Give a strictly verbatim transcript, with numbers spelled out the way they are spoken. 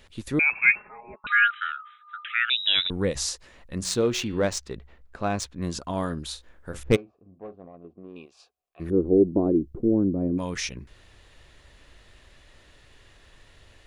He threw her wrists, and so she rested, clasped in his arms, her face and bosom on his knees, and her whole body torn by emotion.